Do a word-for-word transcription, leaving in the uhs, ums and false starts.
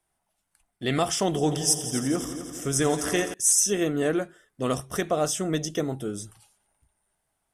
Les marchands droguistes de Lure faisaient entrer cire et miel dans leurs préparations médicamenteuses.